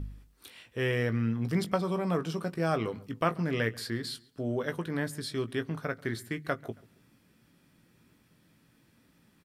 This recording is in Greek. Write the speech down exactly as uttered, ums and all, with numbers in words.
Ε, μου δίνεις πάσα τώρα να ρωτήσω κάτι άλλο. Υπάρχουν λέξεις που έχω την αίσθηση ότι έχουν χαρακτηριστεί κακό.